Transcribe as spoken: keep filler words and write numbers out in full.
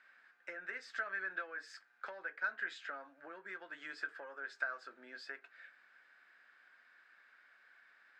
And this strum, even though it's called a country strum, we'll be able to use it for other styles of music.